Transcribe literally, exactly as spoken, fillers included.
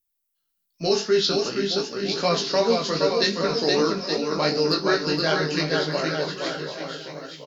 Most recently, Most recently he caused trouble for the Thin Controller by deliberately damaging his bike.